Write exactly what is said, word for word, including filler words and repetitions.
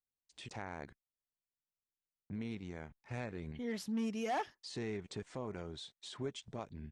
To tag. Media heading. Here's media. Save to photos. Switched button.